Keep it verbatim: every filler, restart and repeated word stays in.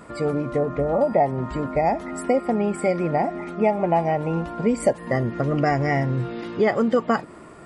Joey Dodo, dan juga Stephanie Selina yang menangani riset dan pengembangan. Ya, untuk Pak